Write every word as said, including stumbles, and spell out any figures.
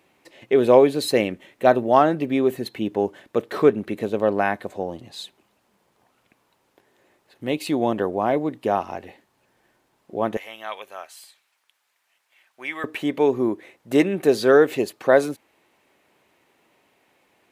It was always the same. God wanted to be with his people, but couldn't because of our lack of holiness. It makes you wonder, why would God want to hang out with us? We were people who didn't deserve his presence.